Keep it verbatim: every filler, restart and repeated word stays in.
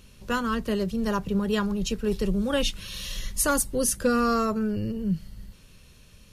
Altele vin de la Primăria Municipiului Târgu Mureș. S-a spus că